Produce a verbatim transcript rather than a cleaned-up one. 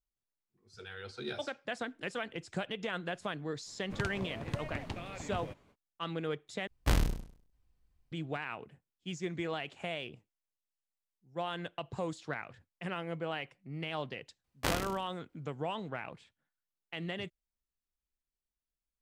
scenario. So yes. Okay, that's fine. That's fine. It's cutting it down. That's fine. We're centering in. Okay. So I'm going to attempt to be wowed. He's going to be like, hey, run a post route. And I'm going to be like, nailed it. Run a wrong, the wrong route. And then it's